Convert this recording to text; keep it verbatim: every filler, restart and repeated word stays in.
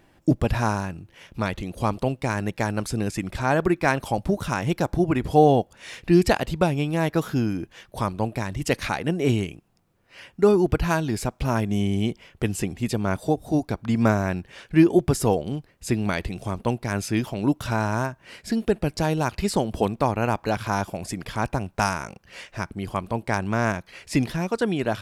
อุปทานหมายถึงความต้องการในการนำเสนอสินค้าและบริการของผู้ขายให้กับผู้บริโภคหรือจะอธิบายง่ายๆก็คือความต้องการที่จะขายนั่นเองโดยอุปทานหรือซัพพลายนี้เป็นสิ่งที่จะมาควบคู่กับดีมานด์หรืออุปสงค์ซึ่งหมายถึงความต้องการซื้อของลูกค้าซึ่งเป็นปัจจัยหลักที่ส่งผลต่อระดับราคาของสินค้าต่างๆหากมีความต้องการมากสินค้าก็จะมีรา